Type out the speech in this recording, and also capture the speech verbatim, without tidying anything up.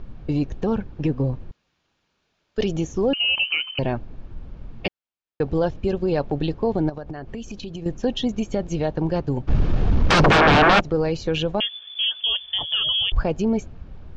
Виктор Гюго. Предисловие автора. Эта была впервые опубликована в тысяча девятьсот шестьдесят девятом году. Когда мать была еще жива, необходимость